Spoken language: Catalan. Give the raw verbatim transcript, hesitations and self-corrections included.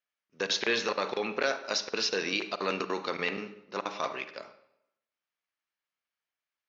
Després de la compra es procedí a l'enderrocament de la fàbrica.